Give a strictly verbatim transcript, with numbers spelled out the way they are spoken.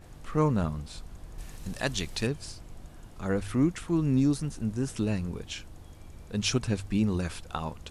Pronouns and adjectives are a fruitful nuisance in this language and should have been left out.